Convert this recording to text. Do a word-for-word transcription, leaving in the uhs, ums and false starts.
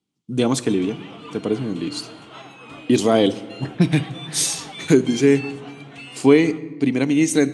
Digamos que Libia, ¿te parece bien? Listo. Israel. Dice, fue primera ministra